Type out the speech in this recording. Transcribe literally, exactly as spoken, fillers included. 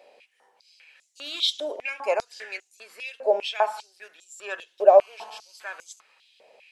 E isto não quero dizer, como já se ouviu dizer por alguns responsáveis